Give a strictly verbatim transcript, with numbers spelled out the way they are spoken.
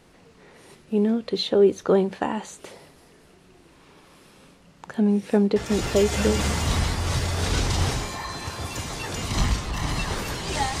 you know, to show it's going fast. Coming from different places. Yeah.